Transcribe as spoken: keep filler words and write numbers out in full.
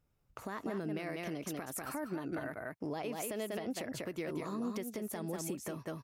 Platinum, Platinum American, American Express, Express card, card member, life's, life's an adventure, adventure with your, with your long-distance Amorcito.